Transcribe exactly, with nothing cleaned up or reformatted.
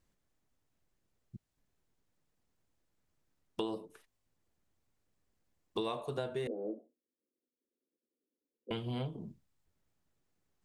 Blo- Bloco da B. Uhum.